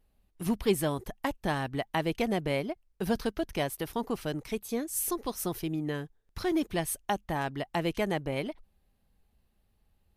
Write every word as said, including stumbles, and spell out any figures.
vous présente À table avec Annabelle, votre podcast francophone chrétien cent pour cent féminin. Prenez place à table avec Annabelle.